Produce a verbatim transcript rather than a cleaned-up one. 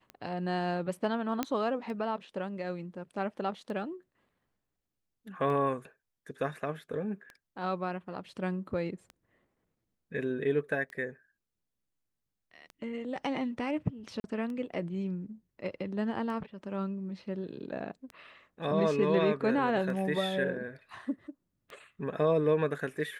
انا بس انا من وانا صغيره بحب العب شطرنج قوي. انت بتعرف تلعب شطرنج؟ اه، انت بتعرف تلعب شطرنج؟ اه، بعرف العب شطرنج كويس. الايلو بتاعك كام؟ أه لا، لا، انت عارف الشطرنج القديم. أه، اللي انا العب شطرنج مش ال... اه، مش اللي اللي هو ب- اللي بيكون ما على دخلتيش. الموبايل. اه، اللي هو ما دخلتيش